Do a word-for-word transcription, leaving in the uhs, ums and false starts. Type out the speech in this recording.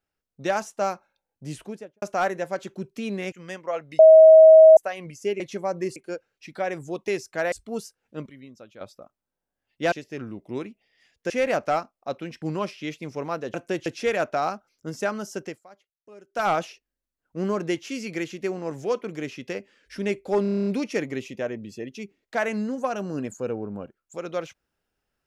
De asta, discuția aceasta are de-a face cu tine, un membru al bisericii, stai în biserică, ceva de secă și care votezi, care ai spus în privința aceasta. Iar aceste lucruri, tăcerea ta, atunci cunoști și ești informat de aceasta, tăcerea ta înseamnă să te faci părtaș unor decizii greșite, unor voturi greșite și unei conduceri greșite ale bisericii, care nu va rămâne fără urmări, fără doar